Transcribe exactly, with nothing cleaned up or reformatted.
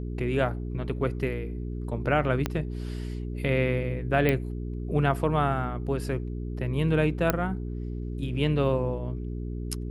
que diga, no te cueste comprarla, ¿viste? Eh, dale una forma, puede ser teniendo la guitarra y viendo